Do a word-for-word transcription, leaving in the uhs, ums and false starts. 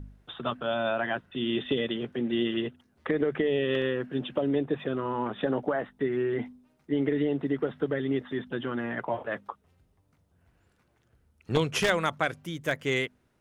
da per ragazzi seri, quindi credo che principalmente siano, siano questi gli ingredienti di questo bel inizio di stagione Coop, ecco. Non c'è una partita che